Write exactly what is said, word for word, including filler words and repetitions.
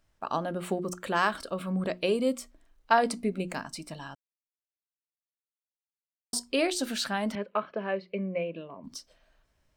waar Anne bijvoorbeeld klaagt over moeder Edith, uit de publicatie te laten. Als eerste verschijnt Het Achterhuis in Nederland.